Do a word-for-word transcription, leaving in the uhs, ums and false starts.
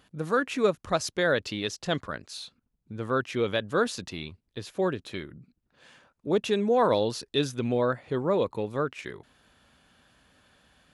The virtue of prosperity is temperance. The virtue of adversity is fortitude, which in morals is the more heroical virtue.